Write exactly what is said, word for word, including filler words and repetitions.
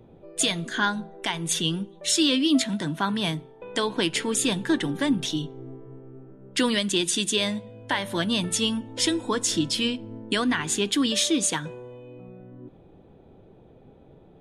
健康、感情、事业运程等方面都会出现各种问题。中元节期间拜佛念经、生活起居有哪些注意事项？